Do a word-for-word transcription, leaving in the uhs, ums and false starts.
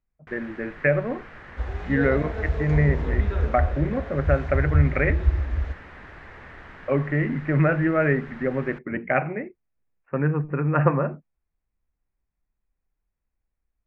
del, del cerdo, y luego que tiene eh, vacuno, o sea, también le ponen res, ok, y qué más lleva de, digamos, de, de carne, son esos tres nada más.